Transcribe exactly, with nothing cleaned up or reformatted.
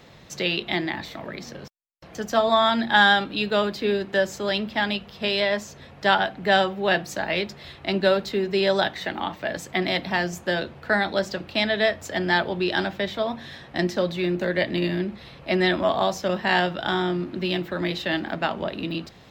state and national races. To tell on, um, you go to the Saline County K S dot gov website and go to the election office, and it has the current list of candidates, and that will be unofficial until June third at noon. And then it will also have um, the information about what you need to